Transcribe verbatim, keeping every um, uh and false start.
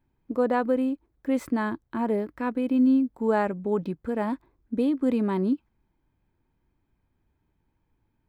ग'दावरी, कृष्णा आरो कावेरीनि गुवार ब द्वीपफोरा बे बोरिमानि